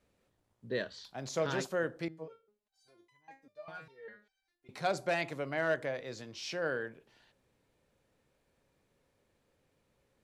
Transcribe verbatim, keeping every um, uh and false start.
this. And so just I, for people to connect the dot here, because Bank of America is insured,